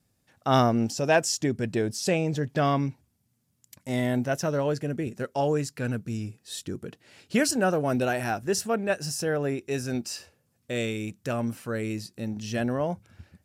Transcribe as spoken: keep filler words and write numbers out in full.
Um, so that's stupid, dude. Saiyans are dumb. And that's how they're always going to be. They're always going to be stupid. Here's another one that I have. This one necessarily isn't a dumb phrase in general.